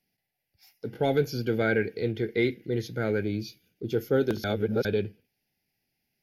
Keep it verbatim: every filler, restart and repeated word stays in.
The province is divided into eight municipalities, which are further divided